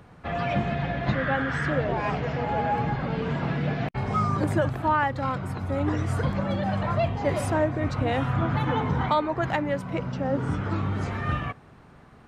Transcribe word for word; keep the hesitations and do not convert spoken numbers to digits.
Should we go in the sewers? This little fire dance things. It's so good here. Oh my god, Amy, there's pictures.